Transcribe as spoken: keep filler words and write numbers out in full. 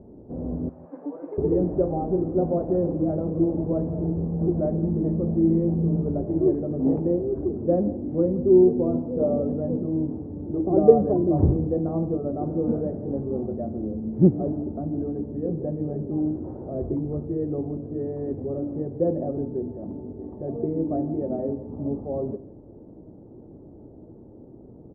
जब वहाँ से निकला पहुँचे, we had a group one we tried to select for three days, so we were lucky to get it on the same day. Then going to first uh, we went to Lukla, then Pampi, then Namchola. Namchola was excellent, was the capital. Unbelievable experience. Then we went to uh, Tingboche, Lobuche, Gorakhshe, then Everest Base Camp. That day finally arrived, snowfall.